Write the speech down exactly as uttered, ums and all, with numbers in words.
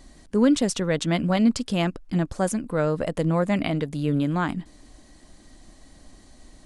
The Winchester Regiment went into camp in a pleasant grove at the northern end of the Union line.